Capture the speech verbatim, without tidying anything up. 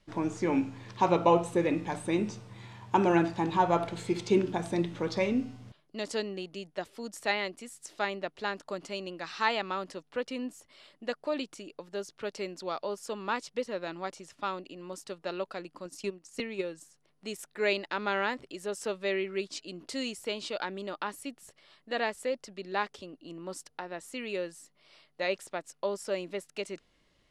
consume have about seven percent. Amaranth can have up to fifteen percent protein. Not only did the food scientists find the plant containing a high amount of proteins, the quality of those proteins were also much better than what is found in most of the locally consumed cereals. This grain amaranth is also very rich in two essential amino acids that are said to be lacking in most other cereals. The experts also investigated